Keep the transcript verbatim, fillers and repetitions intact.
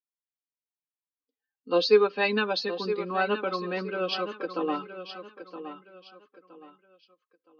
La seva feina va ser continuada per un membre de Softcatalà.